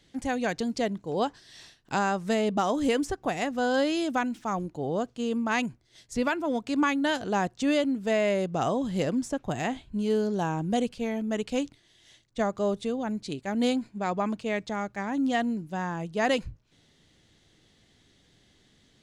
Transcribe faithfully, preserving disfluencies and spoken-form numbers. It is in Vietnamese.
Theo dõi chương trình của à, về bảo hiểm sức khỏe với văn phòng của Kim Anh. Thì văn phòng của Kim Anh đó là chuyên về bảo hiểm sức khỏe như là Medicare, Medicaid cho cô chú anh chị cao niên và Obamacare cho cá nhân và gia đình.